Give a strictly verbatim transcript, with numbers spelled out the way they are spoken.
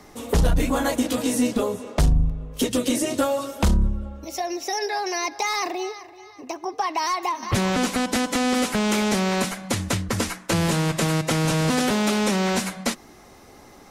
Utapigwa na kitu kizito, kitu kizito. Msomsondo una hatari, nitakupa dada.